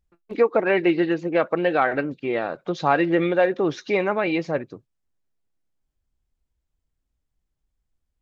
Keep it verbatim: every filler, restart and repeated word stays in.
क्यों कर रहे हैं डीजे? जैसे कि अपन ने गार्डन किया तो सारी जिम्मेदारी तो उसकी है ना भाई, ये सारी तो।